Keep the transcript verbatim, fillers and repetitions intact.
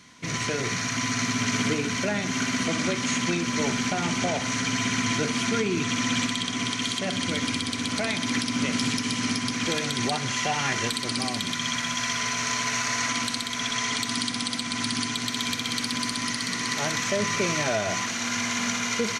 So the blank from which we will count off the three separate crank discs going one side at the moment. I'm taking a